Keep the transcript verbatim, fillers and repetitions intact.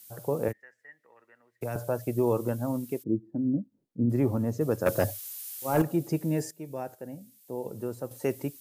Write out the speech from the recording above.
को adjacent organ, उसके आसपास के जो ऑर्गन है उनके फ्रिक्शन में इंजरी होने से बचाता है। वॉल की थिकनेस की बात करें तो जो सबसे थिक